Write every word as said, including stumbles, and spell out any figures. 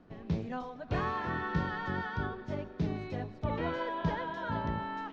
Feet on the ground.